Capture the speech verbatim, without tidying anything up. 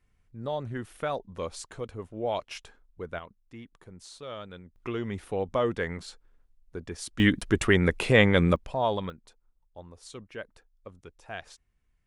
None who felt thus could have watched, without deep concern and gloomy forebodings, the dispute between the king and the Parliament on the subject of the test.